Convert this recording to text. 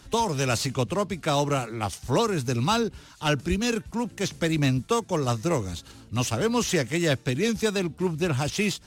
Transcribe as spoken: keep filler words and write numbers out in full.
autor de la psicotrópica obra Las Flores del Mal, al primer club que experimentó con las drogas. No sabemos si aquella experiencia del club del hashish